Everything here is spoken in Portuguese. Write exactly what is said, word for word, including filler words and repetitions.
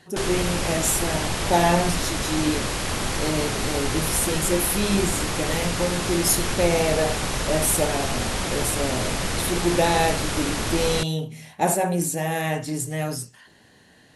Também essa parte de é, é, deficiência física, né? Como que ele supera essa, essa dificuldade que ele tem, as amizades, né? Os,